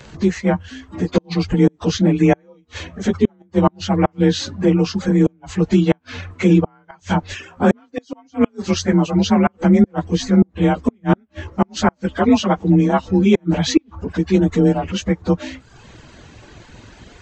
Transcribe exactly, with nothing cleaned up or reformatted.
noticia de todos los periódicos en el día de hoy. Efectivamente, vamos a hablarles de lo sucedido en la flotilla que iba a Gaza. Además de eso, vamos a hablar de otros temas. Vamos a hablar también de la cuestión nuclear con Irán. Vamos a acercarnos a la comunidad judía en Brasil, porque tiene que ver al respecto.